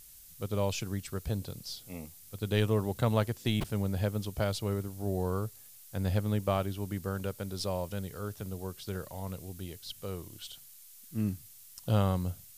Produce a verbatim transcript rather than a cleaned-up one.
but that all should reach repentance. Mm. But the day of the Lord will come like a thief, and when the heavens will pass away with a roar, and the heavenly bodies will be burned up and dissolved, and the earth and the works that are on it will be exposed. Mm. Um,